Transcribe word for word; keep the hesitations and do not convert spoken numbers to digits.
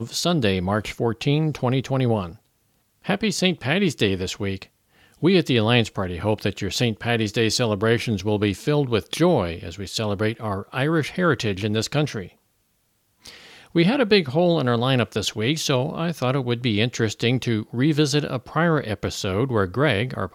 Sunday, March fourteenth, twenty twenty-one. Happy Saint Paddy's Day this week. We at the Alliance Party hope that your Saint Paddy's Day celebrations will be filled with joy as we celebrate our Irish heritage in this country. We had a big hole in our lineup this week, so I thought it would be interesting to revisit a prior episode where Greg, our